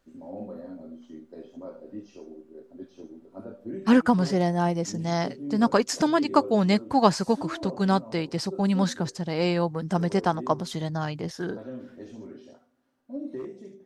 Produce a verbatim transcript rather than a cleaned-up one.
あるかもしれないですね。で、なんかいつの間にかこう根っこがすごく太くなっていて、そこにもしかしたら栄養分貯めてたのかもしれないです。